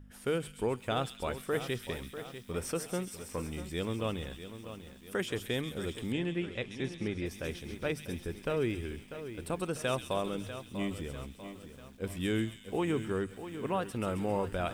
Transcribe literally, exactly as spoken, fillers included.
First broadcast by Fresh F M with assistance from New Zealand On Air. Fresh F M is a community access media station based in Te Tauihu, the top of the South Island, New Zealand. If you or your group would like to know more about